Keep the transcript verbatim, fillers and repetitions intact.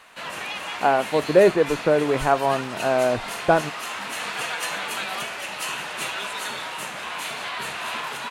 Uh, for today's episode, we have on uh, stunt